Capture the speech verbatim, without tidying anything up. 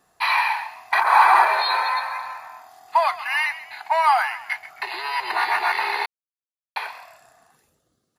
Hockey Spike!